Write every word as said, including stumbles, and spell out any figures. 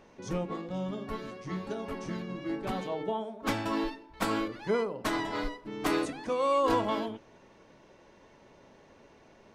So my love is a dream come true, because I want a girl to go home.